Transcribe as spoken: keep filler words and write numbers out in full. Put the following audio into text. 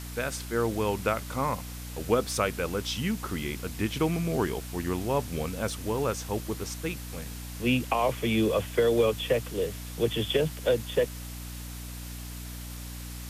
best farewell dot com, a website that lets you create a digital memorial for your loved one as well as help with estate planning. We offer you a farewell checklist, which is just a check